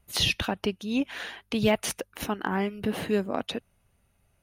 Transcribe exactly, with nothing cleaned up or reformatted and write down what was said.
Strategie, die jetzt von allen befürwortet.